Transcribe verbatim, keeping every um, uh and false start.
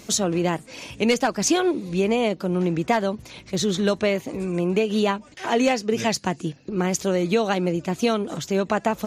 vamos a olvidar. En esta ocasión viene con un invitado, Jesús López Mindeguía, alias Brijas Pati, maestro de yoga y meditación, osteópata,